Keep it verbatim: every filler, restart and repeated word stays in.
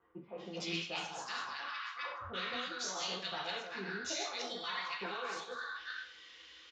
We take in these stuff. I think it's like better to do it.